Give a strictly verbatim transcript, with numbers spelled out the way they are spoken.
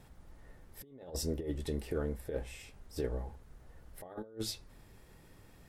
Females engaged in curing fish, zero. Farmers